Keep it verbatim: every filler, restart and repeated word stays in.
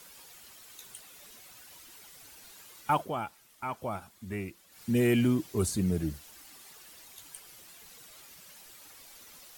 Akwa akwa dị n'elu osimiri.